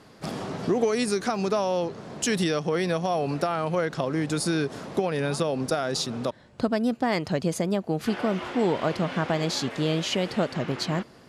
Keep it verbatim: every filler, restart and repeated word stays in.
如果一直看不到具体的回应的话，我们当然会考虑，就是过年的时候我们再来行动。台北日版台鐵新一股非官鋪，愛托下班嘅時間，衰退台北車。